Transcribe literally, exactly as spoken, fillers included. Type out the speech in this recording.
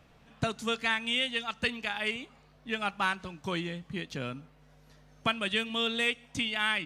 tàu vừa càng nghĩa nhưng ở tinh cái ấy nhưng ở bàn tổng cùi phía trơn pan bảo dương mơ lết ti ai